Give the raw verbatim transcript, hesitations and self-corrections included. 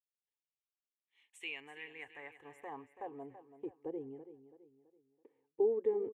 Senare letade jag efter en stämpel men hittade ingen. Orden